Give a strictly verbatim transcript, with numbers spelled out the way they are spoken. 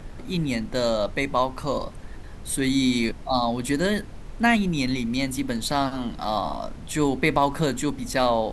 一年的背包客，所以啊、呃我觉得那一年里面基本上呃，就背包客就比较